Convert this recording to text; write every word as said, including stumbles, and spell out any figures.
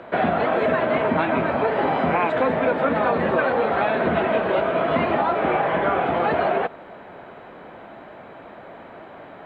Das kostet wieder fünftausend Euro.